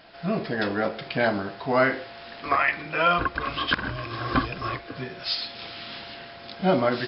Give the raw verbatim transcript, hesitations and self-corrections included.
I don't think I've got the camera quite lined up. I'm just going to get like this. That might be